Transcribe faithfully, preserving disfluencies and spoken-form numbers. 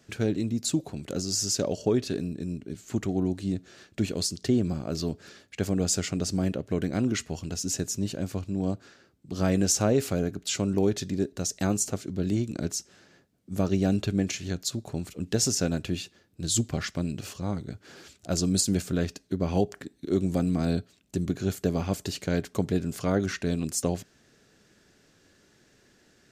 in die Zukunft. Also es ist ja auch heute in, in Futurologie durchaus ein Thema. Also Stefan, du hast ja schon das Mind-Uploading angesprochen. Das ist jetzt nicht einfach nur reine Sci-Fi. Da gibt es schon Leute, die das ernsthaft überlegen als Variante menschlicher Zukunft. Und das ist ja natürlich eine super spannende Frage. Also müssen wir vielleicht überhaupt irgendwann mal den Begriff der Wahrhaftigkeit komplett in Frage stellen und uns darauf